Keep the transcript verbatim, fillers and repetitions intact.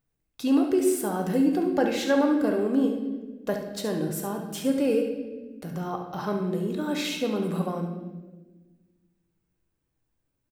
किमपि साधयितुं परिश्रमं करोमि, तच्च न साध्यते तदा अहं नैराश्यम् अनुभवामि।